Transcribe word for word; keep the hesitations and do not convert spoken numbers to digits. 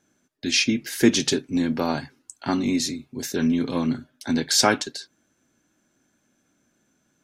The sheep fidgeted nearby, uneasy with their new owner, and excited.